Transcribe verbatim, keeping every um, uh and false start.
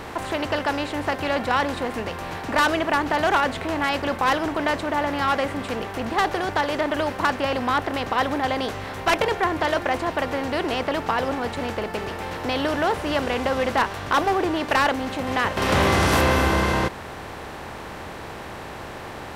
రాష్ట్ర ఎన్నికల commission circular జారీ చేసింది. గ్రామీణ ప్రాంతాల్లో రాజకీయ నాయకులు పాల్గొనకుండా చూడాలని ఆదేశించింది. విద్యార్థులు, తల్లిదండ్రులు, ఉపాధ్యాయులు మాత్రమే పాల్గొనాలని, పట్టణ ప్రాంతాల్లో ప్రజాప్రతినిధులు, నేతలు పాల్గొనవచ్చని తెలిపింది. నెల్లూరులో సీఎం రెండో విడత అమ్మఒడిని ప్రారంభించనున్నారు.